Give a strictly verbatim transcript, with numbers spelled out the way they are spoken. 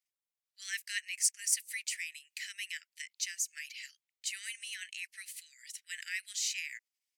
Well, I've got an exclusive free training coming up that just might help. Join me on April fourth when I will share